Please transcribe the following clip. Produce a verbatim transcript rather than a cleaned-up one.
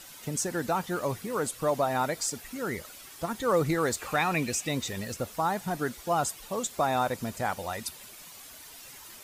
consider Doctor Ohhira's probiotics superior. Doctor Ohhira's crowning distinction is the five hundred plus postbiotic metabolites